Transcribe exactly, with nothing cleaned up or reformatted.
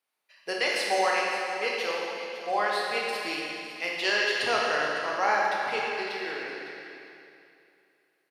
The next morning, Mitchell, Morris Bixby, and Judge Tucker arrived to pick the jury.